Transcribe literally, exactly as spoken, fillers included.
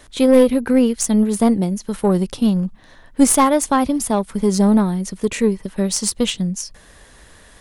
She laid her griefs and resentments before the king, who satisfied himself with his own eyes of the truth of her suspicions.